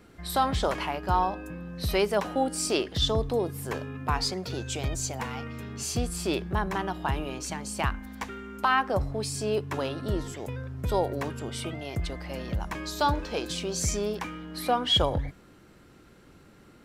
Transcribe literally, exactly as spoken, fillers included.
双手抬高，随着呼气收肚子，把身体卷起来，吸气慢慢的还原向下，八个呼吸为一组，做五组训练就可以了。双腿屈膝，双手